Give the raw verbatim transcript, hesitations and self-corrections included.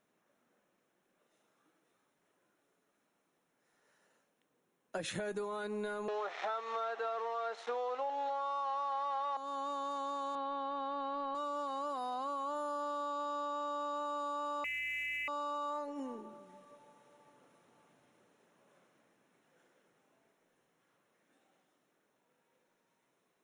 أشهد أن محمدا رسول الله.